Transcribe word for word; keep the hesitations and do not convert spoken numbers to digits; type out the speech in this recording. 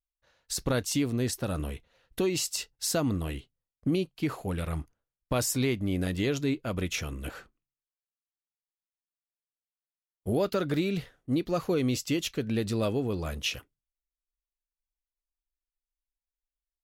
С противной стороной, то есть со мной, Микки Холлером, последней надеждой обреченных. Уотер-гриль – неплохое местечко для делового ланча.